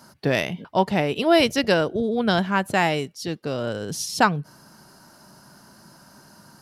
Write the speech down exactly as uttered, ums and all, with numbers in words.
对 OK， 因为这个呜呜呢，它在这个上